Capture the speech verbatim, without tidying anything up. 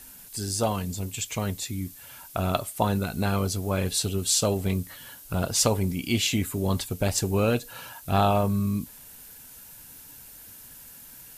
designs. I'm just trying to uh, find that now as a way of sort of solving uh, solving the issue, for want of a better word. Um,